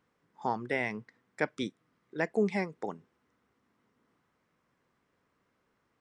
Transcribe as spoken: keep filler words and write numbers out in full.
หอมแดง กะปิ และกุ้งแห้งป่น